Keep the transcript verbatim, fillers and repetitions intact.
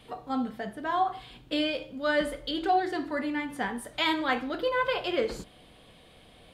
on the fence about. It was eight dollars and forty-nine cents, and like looking at it, it is